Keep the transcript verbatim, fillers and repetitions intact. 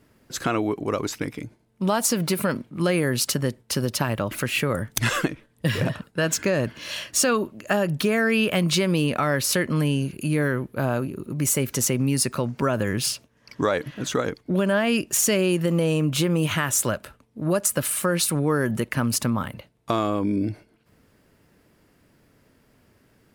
That's kind of what I was thinking. Lots of different layers to the to the title, for sure. Yeah. That's good. So uh, Gary and Jimmy are certainly your, uh, it would be safe to say, musical brothers. Right. That's right. When I say the name Jimmy Haslip, what's the first word that comes to mind? Um,